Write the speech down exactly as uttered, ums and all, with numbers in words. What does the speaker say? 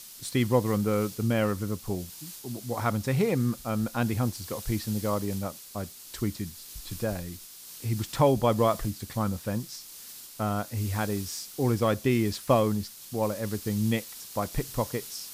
Steve Rotherham, the, the mayor of Liverpool, what happened to him. Um, Andy Hunter's got a piece in The Guardian that I tweeted today. He was told by riot police to climb a fence. Uh, he had his all his I D, his phone, his wallet, everything nicked by pickpockets.